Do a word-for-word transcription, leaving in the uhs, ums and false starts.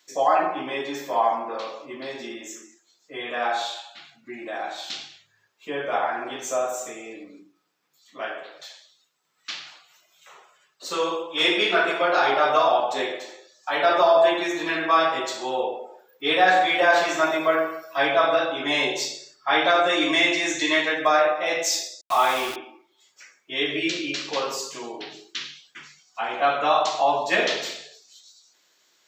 point image is formed, the image is A dash, B dash. Here the angles are same, like that. So A B nothing but height of the object. Height of the object is denoted by H O. A dash, B dash is nothing but height of the image. Height of the image is denoted by H I. A B equals to height of the object